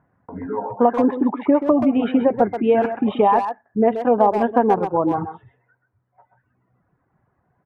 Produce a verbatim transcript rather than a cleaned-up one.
La construcció fou dirigida per Pierre Figeac, mestre d'obres de Narbona.